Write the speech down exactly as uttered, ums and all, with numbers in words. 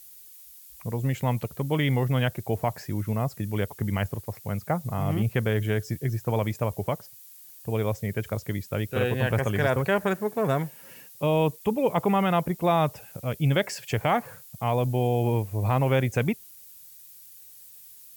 Rozmýšľam, tak to boli možno nejaké Kofaxy už u nás, keď boli ako keby majstrovstvá Slovenska na mm. Vínchebe, že existovala výstava Kofax. To boli vlastne tečkárske výstavy, ktoré potom prestali existovať. To je nejaká skrátka, predpokladám? Uh, to bolo, ako máme napríklad Invex v Čechách, alebo v Hanoveri Cebit.